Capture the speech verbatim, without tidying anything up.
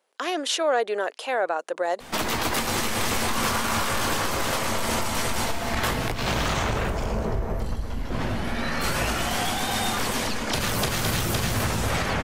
I am sure I do not care about the bread.